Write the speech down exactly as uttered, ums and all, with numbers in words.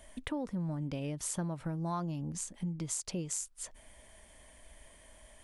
She told him one day of some of her longings and distastes.